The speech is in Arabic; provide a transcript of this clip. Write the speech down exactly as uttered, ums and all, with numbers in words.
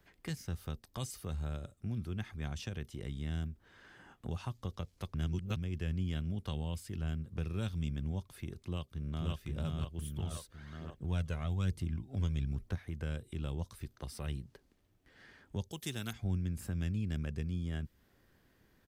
كثفت قصفها منذ نحو عشرة أيام، وحققت تقدما ميدانيا متواصلا بالرغم من وقف إطلاق النار في آب أغسطس ودعوات الأمم المتحدة إلى وقف التصعيد. وقتل نحو من ثمانين مدنيا